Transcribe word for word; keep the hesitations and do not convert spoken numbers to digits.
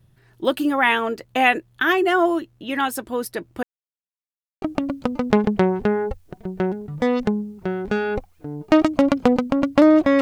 looking around, and I know you're not supposed to put...